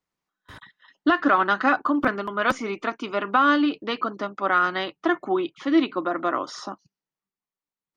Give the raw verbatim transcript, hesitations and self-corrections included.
La cronaca comprende numerosi ritratti verbali dei contemporanei, tra cui Federico Barbarossa.